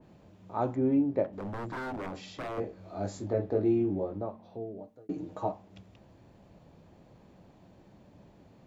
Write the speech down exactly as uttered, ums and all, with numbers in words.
arguing that the movie was shared accidentally will not hold water in court